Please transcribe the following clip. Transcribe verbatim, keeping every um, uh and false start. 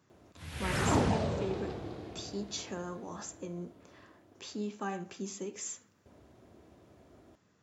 my second favorite teacher was in P five and P six.